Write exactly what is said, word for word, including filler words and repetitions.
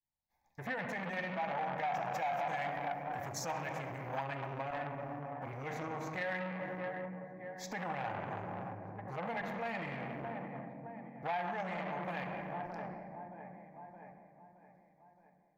If you're intimidated by the whole gospel chaff thing, if it's something that you've been wanting to learn, but it looks a little scary, stick around. Because I'm going to explain to you why it really ain't no thing.